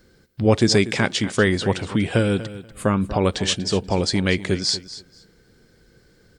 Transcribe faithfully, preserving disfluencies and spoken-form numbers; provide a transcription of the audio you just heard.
What is a catchy phrase? What have we heard from politicians or policymakers